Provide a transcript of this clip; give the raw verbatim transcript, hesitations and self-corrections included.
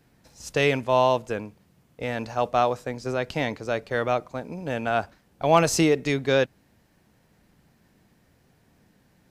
stay involved and, and help out with things as I can, because I care about Clinton, and uh, I want to see it do good.